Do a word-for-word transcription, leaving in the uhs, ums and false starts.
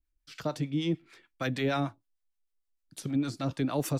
Strategie, bei der zumindest nach den Auffassungen